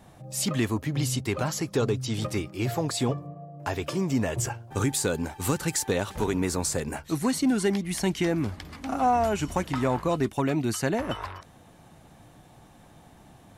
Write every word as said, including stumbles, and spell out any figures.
Ciblez vos publicités par secteur d'activité et fonction avec LinkedIn Ads. Rubson, votre expert pour une maison saine. Voici nos amis du cinquième. Ah, je crois qu'il y a encore des problèmes de salaire.